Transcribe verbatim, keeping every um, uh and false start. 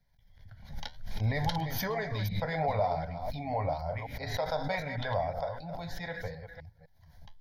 L'evoluzione dei premolari in molari è stata ben rilevata in questi reperti.